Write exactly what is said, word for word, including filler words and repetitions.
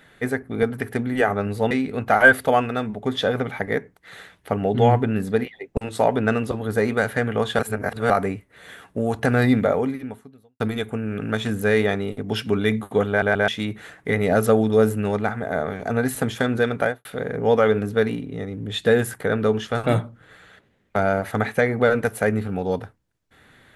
عايزك بجد تكتب لي على نظام ايه، وانت عارف طبعا ان انا ما باكلش اغلب الحاجات. فالموضوع امم بالنسبه لي هيكون صعب ان انا نظام غذائي بقى، فاهم؟ اللي هو شبه الادويه العاديه. والتمارين بقى، قول لي المفروض نظام التمرين يكون ماشي ازاي؟ يعني بوش بول ليج ولا لا لا شيء؟ يعني ازود وزن ولا أعمل؟ انا لسه مش فاهم، زي ما انت عارف الوضع بالنسبه لي، يعني مش دارس الكلام ده ومش فاهمه. ف- فمحتاجك بقى انت تساعدني في الموضوع ده.